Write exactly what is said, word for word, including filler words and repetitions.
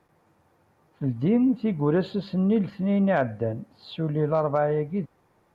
Teldi tigur ass-nni n letniyen iɛeddan, tessuli larebɛa-agi.